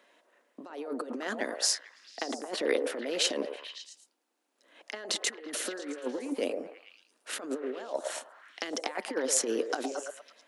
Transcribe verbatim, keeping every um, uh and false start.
by your good manners and better information, and to infer your reading from the wealth and accuracy of your